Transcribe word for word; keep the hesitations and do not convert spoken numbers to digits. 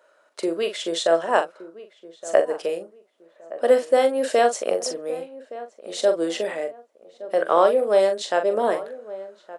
Two weeks you shall have, said the king. But if then you fail to answer me, you shall lose your head, and all your land shall be mine.